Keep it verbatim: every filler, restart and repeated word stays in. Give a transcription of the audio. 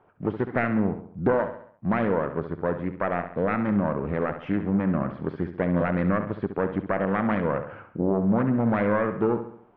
Você está no Dó maior, você pode ir para Lá menor, o relativo menor. Se você está em Lá menor, você pode ir para Lá maior, o homônimo maior do